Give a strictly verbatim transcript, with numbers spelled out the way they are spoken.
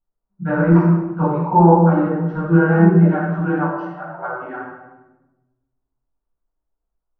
Berriz, tokiko haien kutsaduraren erantzule nagusietako bat dira.